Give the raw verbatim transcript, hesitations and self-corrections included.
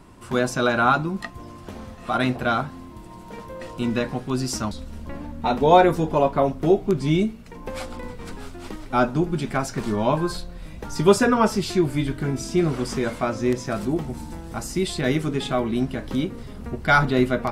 foi acelerado para entrar em decomposição. Agora eu vou colocar um pouco de adubo de casca de ovos. Se você não assistiu o vídeo que eu ensino você a fazer esse adubo, assiste aí, vou deixar o link aqui. O card aí vai